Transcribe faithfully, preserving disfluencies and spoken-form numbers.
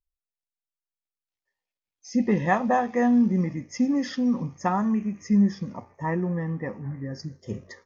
Sie beherbergen die medizinischen und zahnmedizinischen Abteilungen der Universität.